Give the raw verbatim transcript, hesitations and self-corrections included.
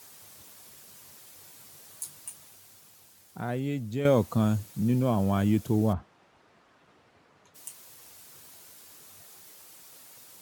Ayé jẹ́ ọ̀kan nínú àwọn ayé tó wà.